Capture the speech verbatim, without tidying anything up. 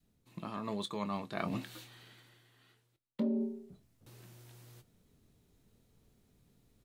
I don't know what's going on with that one.